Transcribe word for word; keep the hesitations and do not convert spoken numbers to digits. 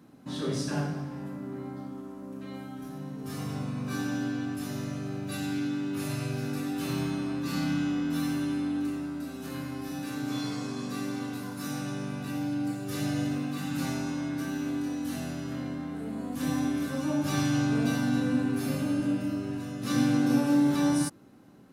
Shall we stand?